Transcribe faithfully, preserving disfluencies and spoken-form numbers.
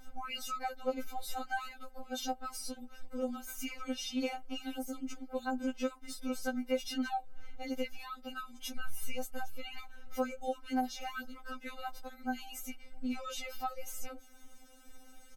Como ex-jogador e funcionário do qual já passou por uma cirurgia em razão de um quadro de obstrução intestinal. Ele teve alta na última sexta-feira, foi homenageado no Campeonato Paranaense e hoje faleceu.